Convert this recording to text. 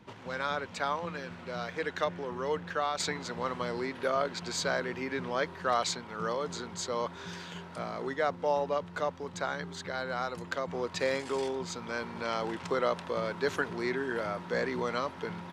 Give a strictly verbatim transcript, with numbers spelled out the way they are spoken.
Went out of town and uh, hit a couple of road crossings, and one of my lead dogs decided he didn't like crossing the roads, and so uh, we got balled up a couple of times, got out of a couple of tangles, and then uh, we put up a different leader. uh, Betty went up, and